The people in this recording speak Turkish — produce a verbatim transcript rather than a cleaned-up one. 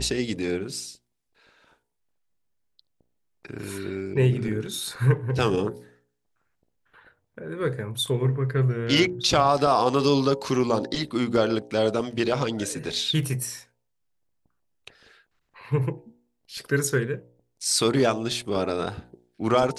Şey gidiyoruz. Neye Ee, gidiyoruz? tamam. Hadi bakalım sor bakalım. İlk Sor. çağda Anadolu'da kurulan ilk uygarlıklardan biri hangisidir? Hitit. Şıkları söyle. Soru yanlış bu arada. Urartu